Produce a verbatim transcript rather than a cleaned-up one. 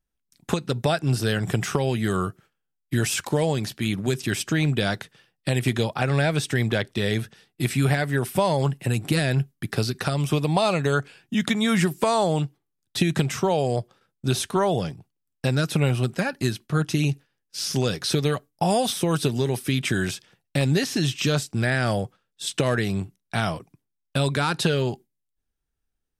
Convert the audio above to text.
put the buttons there and control your your scrolling speed with your Stream Deck. And if you go, I don't have a Stream Deck, Dave, if you have your phone, and again, because it comes with a monitor, you can use your phone to control the scrolling. And that's what I was with. That is pretty slick. So there are all sorts of little features, and this is just now starting out. Elgato